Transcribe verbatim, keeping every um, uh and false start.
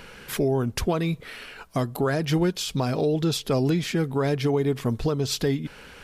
four and twenty are graduates. My oldest, Alicia, graduated from Plymouth State